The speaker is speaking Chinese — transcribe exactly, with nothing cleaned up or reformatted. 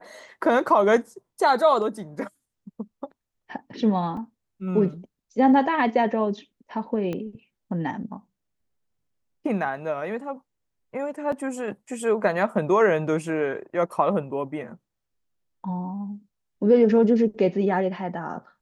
可能考个驾照都紧张。是吗？嗯，我加拿大驾照它会很难吗？挺难的，因为它因为它就是就是我感觉很多人都是要考了很多遍。哦，我觉得有时候就是给自己压力太大了。